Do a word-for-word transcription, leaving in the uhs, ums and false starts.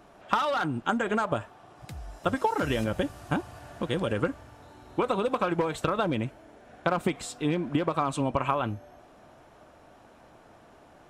Haaland, Anda kenapa? Tapi corner dianggapnya? Hah? Oke, okay, whatever. Gue takutnya bakal dibawa extra time ini. Karena fix, ini dia bakal langsung ngoper Haaland.